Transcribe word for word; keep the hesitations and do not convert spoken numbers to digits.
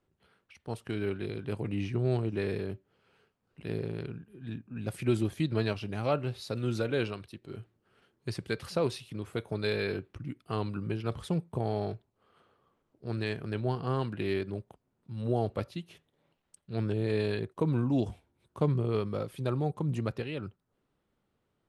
Je pense que les, les religions et les, les- la philosophie, de manière générale, ça nous allège un petit peu. Et c'est peut-être ça aussi qui nous fait qu'on est plus humble. Mais j'ai l'impression que quand on est, on est moins humble et donc moins empathique, on est comme lourd, comme euh, bah, finalement comme du matériel.